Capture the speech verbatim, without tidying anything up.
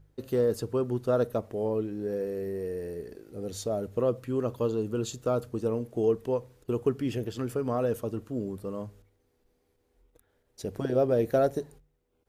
che se puoi buttare a capo il- eh, l'avversario, però è più una cosa di velocità, ti puoi tirare un colpo, te lo colpisci anche se non gli fai male, hai fatto il punto, no? Cioè, poi vabbè, i karate...